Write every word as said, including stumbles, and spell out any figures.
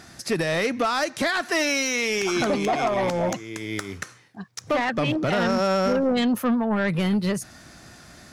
today by Kathy. Hello. Kathy, I'm in from Oregon, just